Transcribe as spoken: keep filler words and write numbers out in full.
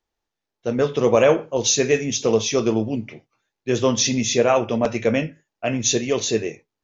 També el trobareu al C D d'instal·lació de l'Ubuntu, des d'on s'iniciarà automàticament en inserir el C D.